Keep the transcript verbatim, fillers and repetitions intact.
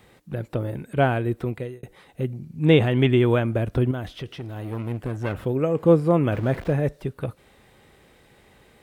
nem tudom én, ráállítunk egy, egy néhány millió embert, hogy más se csináljon, mint ezzel foglalkozzon, mert megtehetjük.